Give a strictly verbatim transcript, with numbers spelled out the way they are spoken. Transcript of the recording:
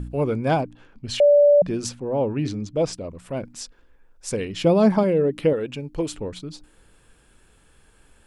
More than that, Mister is, for all reasons, best out of France. Say, shall I hire a carriage and post horses?"